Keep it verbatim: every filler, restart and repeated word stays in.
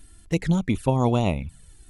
They cannot be far away.